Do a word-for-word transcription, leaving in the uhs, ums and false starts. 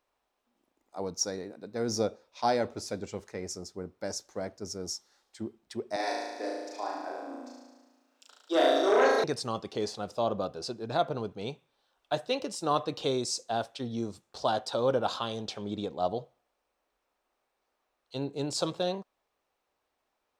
I would say there is a higher percentage of cases where best practice is to, to add that time element. Yeah, I think it's not the case, and I've thought about this. It, it happened with me. I think it's not the case after you've plateaued at a high intermediate level in, in something.